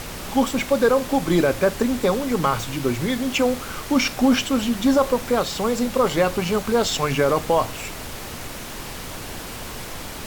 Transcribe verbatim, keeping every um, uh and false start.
Cursos poderão cobrir até trinta e um de março de dois mil e vinte e um os custos de desapropriações em projetos de ampliações de aeroportos.